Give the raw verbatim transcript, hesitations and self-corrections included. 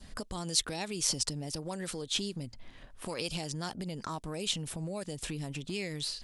Look upon this gravity system as a wonderful achievement, for it has not been in operation for more than three hundred years.